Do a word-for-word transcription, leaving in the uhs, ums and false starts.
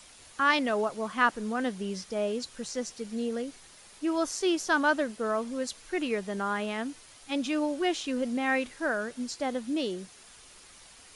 "I know what will happen one of these days," persisted Neelie. "You will see some other girl who is prettier than I am, and you will wish you had married her instead of me."